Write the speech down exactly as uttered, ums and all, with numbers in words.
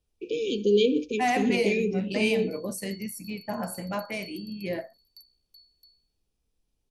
Perdida, lembra que teve que É carregar mesmo, eu depois? lembro. Você disse que estava sem bateria.